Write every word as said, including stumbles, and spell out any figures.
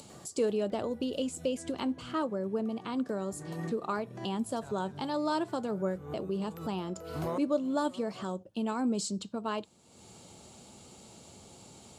studio that will be a space to empower women and girls through art and self-love and a lot of other work that we have planned. We would love your help in our mission to provide